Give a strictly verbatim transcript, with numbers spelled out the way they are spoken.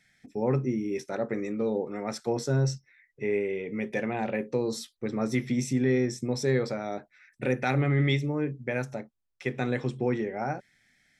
confort y estar aprendiendo nuevas cosas, eh, meterme a retos pues más difíciles, no sé, o sea, retarme a mí mismo, ver hasta qué tan lejos puedo llegar